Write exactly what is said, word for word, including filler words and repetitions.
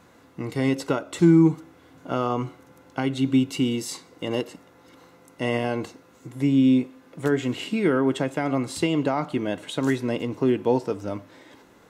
Okay, it's got two um, I G B Ts in it, and the version here, which I found on the same document, for some reason they included both of them,